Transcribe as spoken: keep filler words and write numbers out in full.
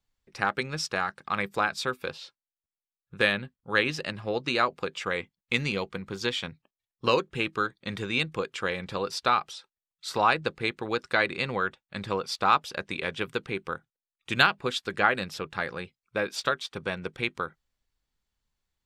tapping the stack on a flat surface. Then, raise and hold the output tray in the open position. Load paper into the input tray until it stops. Slide the paper width guide inward until it stops at the edge of the paper. Do not push the guide in so tightly that it starts to bend the paper.